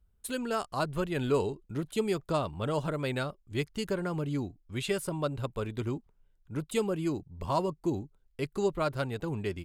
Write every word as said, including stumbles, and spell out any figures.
ముస్లింల ఆధ్వర్యంలో నృత్యం యొక్క మనోహరమైన వ్యక్తీకరణ మరియు విషయసంబంధ పరిధులు, నృత్యం మరియు భావగ్కు ఎక్కువ ప్రాధాన్యత ఉండేది.